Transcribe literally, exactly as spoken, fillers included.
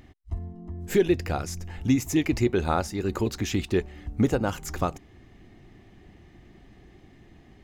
Für Litcast liest Silke Tepel-Haas ihre Kurzgeschichte Mitternachtsquart.